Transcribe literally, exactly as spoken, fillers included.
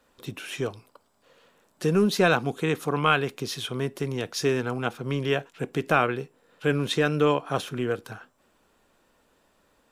Constitución. Denuncia a las mujeres formales que se someten y acceden a una familia respetable, renunciando a su libertad.